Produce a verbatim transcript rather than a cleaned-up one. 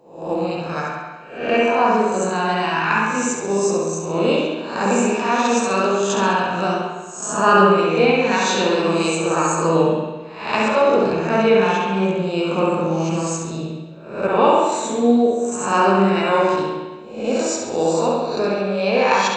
komunikovať. Prekladu to znamená aký spôsob zmluvy, aby si každý skladovčan v skladovnej vieme našiel jeho miesto za slovom. Aj v tomto príklade máš hneď niekoľko možností. Prvo sú skladovné menovky. Je to spôsob, ktorý nie je až